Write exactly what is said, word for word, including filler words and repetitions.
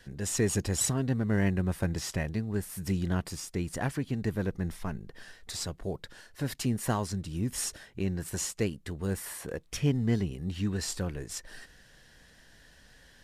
says it has signed a memorandum of understanding with the United States African Development Fund to support fifteen thousand youths in the state worth ten million U S dollars.